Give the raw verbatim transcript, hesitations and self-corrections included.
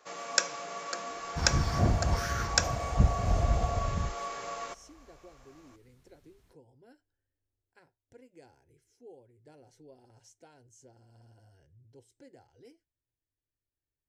Sin da quando lui era entrato in coma, a pregare fuori dalla sua stanza d'ospedale